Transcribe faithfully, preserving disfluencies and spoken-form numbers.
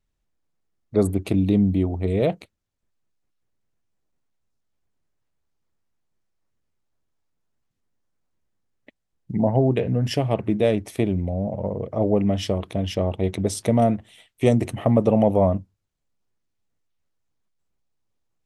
قصدك الليمبي وهيك؟ ما هو لأنه انشهر بداية فيلمه. أول ما انشهر كان شهر هيك، بس كمان في عندك محمد رمضان.